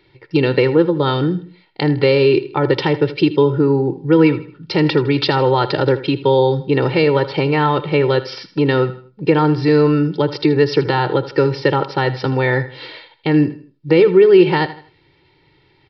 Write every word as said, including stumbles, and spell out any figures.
You know, they live alone, and they are the type of people who really tend to reach out a lot to other people. You know, hey, let's hang out. Hey, let's, you know, get on Zoom. Let's do this or that. Let's go sit outside somewhere. And they really had,